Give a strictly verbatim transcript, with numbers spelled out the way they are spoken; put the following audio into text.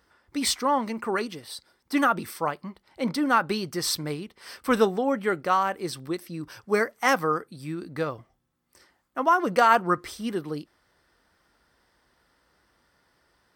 Be strong and courageous. Do not be frightened, and do not be dismayed, for the Lord your God is with you wherever you go. Now, why would God repeatedly